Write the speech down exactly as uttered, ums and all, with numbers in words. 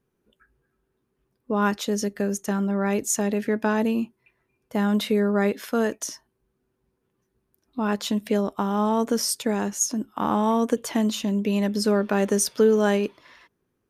Watch as it goes down the right side of your body, down to your right foot. Watch and feel all the stress and all the tension being absorbed by this blue light